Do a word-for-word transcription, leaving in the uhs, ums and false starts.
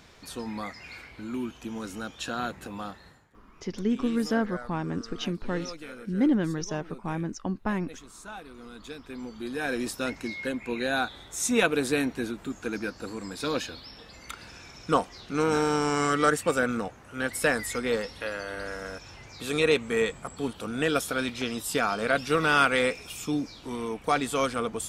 Insomma, l'ultimo Snapchat, ma legal reserve requirements which impose minimum reserve requirements on banks. È necessario che un agente immobiliare, visto anche il tempo che ha, sia presente su tutte le piattaforme social? No, no, la risposta è no, nel senso che eh, bisognerebbe appunto nella strategia iniziale ragionare su uh, quali social possono